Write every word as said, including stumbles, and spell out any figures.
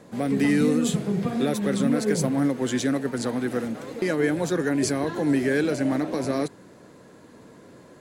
Bandidos, las personas que estamos en la oposición o que pensamos diferente. Y habíamos organizado con Miguel la semana pasada